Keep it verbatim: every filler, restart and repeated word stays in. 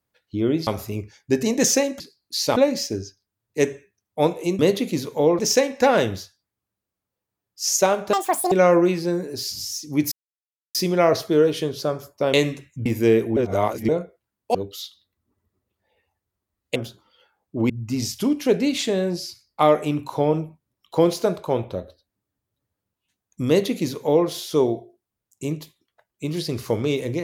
Here is something that in the same some places, it, on in magic is all the same times. Sometimes for similar reasons with similar aspirations, sometimes and with the with the oops. And with these two traditions are in con, constant contact. Magic is also in, interesting for me again